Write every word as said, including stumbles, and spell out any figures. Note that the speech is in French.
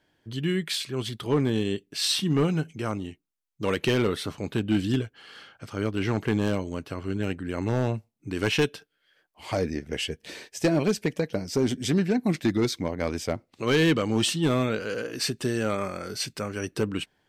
Guy Lux, Léon Zitrone et Simone Garnier, dans laquelle s'affrontaient deux villes à travers des jeux en plein air où intervenaient régulièrement des vachettes. Ah, des vachettes. C'était un vrai spectacle, hein. Ça, j'aimais bien quand j'étais gosse, moi, regarder ça. Oui, bah moi aussi, hein. C'était un, c'était un véritable